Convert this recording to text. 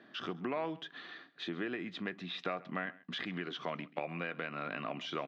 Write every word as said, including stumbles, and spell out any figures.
is geblauwd. Ze willen iets met die stad, maar misschien willen ze gewoon die panden hebben en, en Amsterdam